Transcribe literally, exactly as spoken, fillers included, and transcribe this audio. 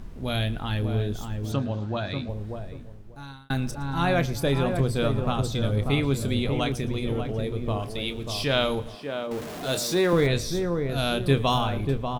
when I was, when I was someone away. Someone away. And I actually stated on Twitter in the past, you know, if he was to be elected leader of the Labour Party, it would show a serious uh, divide